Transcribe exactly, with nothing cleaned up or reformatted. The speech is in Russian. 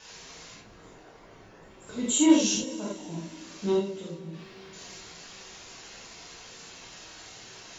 Включи жихарку на ютубе.